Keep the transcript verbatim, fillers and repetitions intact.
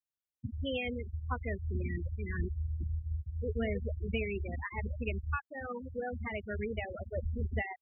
pan taco stand, and it was very good. I had a chicken taco. Will had a burrito, of which he said